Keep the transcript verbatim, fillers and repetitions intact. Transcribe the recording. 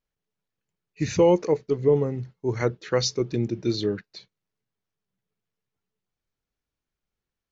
He thought of the woman who had trusted in the desert.